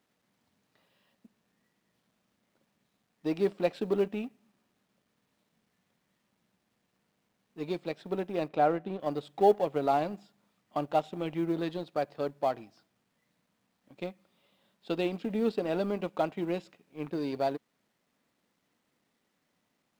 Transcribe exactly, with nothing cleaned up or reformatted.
They give flexibility. They give flexibility and clarity on the scope of reliance on customer due diligence by third parties. Okay? So they introduce an element of country risk into the evaluation.